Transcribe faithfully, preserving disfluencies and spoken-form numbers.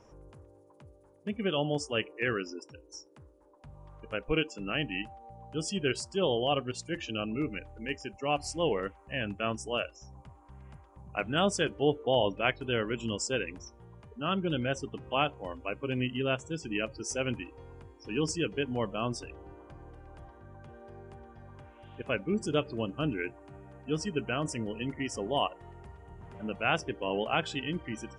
Think of it almost like air resistance. If I put it to ninety, you'll see there's still a lot of restriction on movement that makes it drop slower and bounce less. I've now set both balls back to their original settings, but now I'm going to mess with the platform by putting the elasticity up to seventy, so you'll see a bit more bouncing. If I boost it up to one hundred, you'll see the bouncing will increase a lot, and the basketball will actually increase its